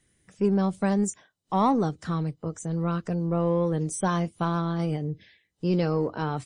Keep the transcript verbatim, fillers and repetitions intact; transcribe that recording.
female friends all love comic books and rock and roll and sci-fi and, you know, uh,